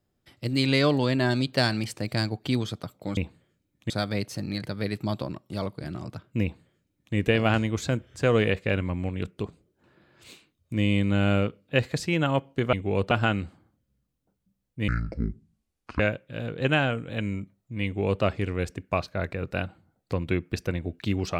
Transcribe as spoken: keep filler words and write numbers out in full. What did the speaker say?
Et niillä ei ollut enää mitään, mistä ikään kuin kiusata, kun niin. sä veit sen niiltä, vedit maton jalkojen alta. Niin, niitä ei vähän niin kuin sen, se oli ehkä enemmän mun juttu. Niin äh, ehkä siinä oppi vähän niin kuin tähän, niin ja, äh, enää en niin kuin ota hirveästi paskaa keltään ton tyyppistä niin kuin kiusaa.